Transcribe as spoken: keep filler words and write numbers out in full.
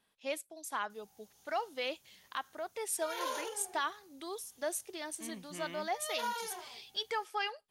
responsável por prover a proteção e o bem-estar dos, das crianças uhum. e dos adolescentes. Então foi um